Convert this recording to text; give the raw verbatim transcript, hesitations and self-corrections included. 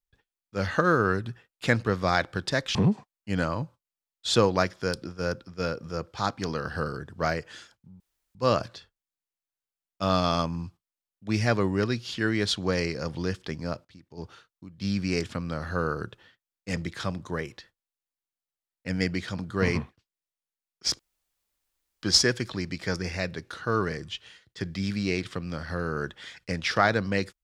the herd can provide protection, mm-hmm. you know? So like the, the, the, the popular herd, right? But um, we have a really curious way of lifting up people who deviate from the herd and become great. And they become great mm-hmm. specifically because they had the courage to deviate from the herd and try to make